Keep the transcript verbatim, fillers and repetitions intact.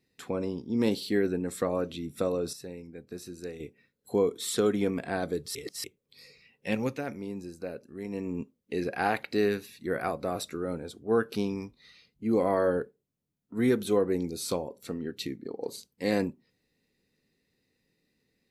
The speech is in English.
twenty, you may hear the nephrology fellows saying that this is a, quote, sodium avid state. And what that means is that renin is active, your aldosterone is working, you are reabsorbing the salt from your tubules. And